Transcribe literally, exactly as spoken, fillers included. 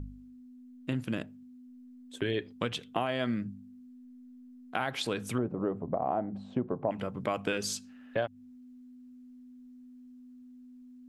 Infinite. Sweet. Which I am actually through the roof about. I'm super pumped up about this. Yeah.